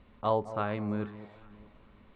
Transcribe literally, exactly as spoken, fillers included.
Alzheimer